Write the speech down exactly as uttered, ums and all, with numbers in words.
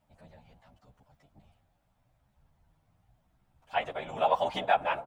นี่ก็ยังเห็นทำตัวปกตินี่ใครจะไปรู้แล้วว่าเขาคิดแบบนั้น